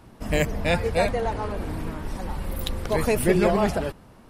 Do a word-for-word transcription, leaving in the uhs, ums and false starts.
Coge frío.